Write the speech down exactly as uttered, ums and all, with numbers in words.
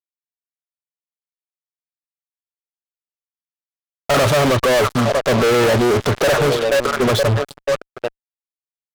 انا فاهمك اه. طب يعني تقترح مثلا